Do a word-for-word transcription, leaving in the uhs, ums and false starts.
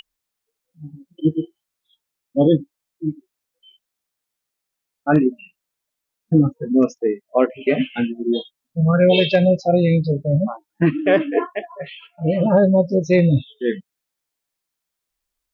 हाँ जी नमस्ते नमस्ते। और ठीक है? हाँ जी बढ़िया। हमारे वाले चैनल सारे यही चलते हैं। मतलब सेम है।